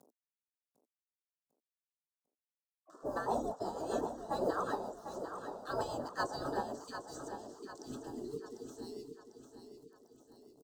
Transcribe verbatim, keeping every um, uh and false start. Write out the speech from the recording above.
I mean, as a